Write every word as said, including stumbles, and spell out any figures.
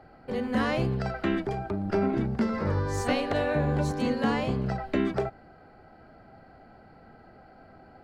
Tonight, sailor's delight.